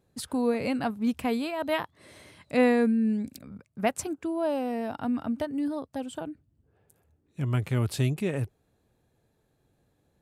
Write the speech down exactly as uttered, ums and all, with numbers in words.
skulle ind og vikariere der. Øhm, hvad tænkte du øh, om, om den nyhed, da du så den? Ja, man kan jo tænke, at